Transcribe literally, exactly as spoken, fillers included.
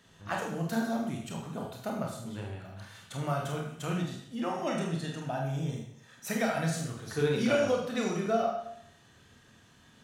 아주 못하는 사람도 있죠. 그게 어떻단 말씀이십니까? 네. 정말 저, 저는 이런 걸 좀 이제 좀 많이 생각 안 했으면 좋겠어요. 그러니까요. 이런 것들이 우리가